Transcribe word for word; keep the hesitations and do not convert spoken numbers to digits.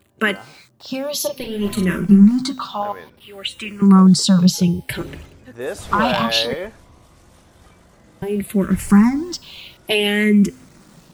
But yeah. Here is something you need to know. You need to call I mean, your student loan servicing company. This way. I actually for a friend, and